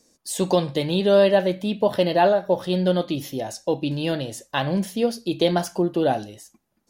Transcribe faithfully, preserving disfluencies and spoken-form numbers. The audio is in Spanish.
Su contenido era de tipo general acogiendo noticias, opiniones, anuncios y temas culturales.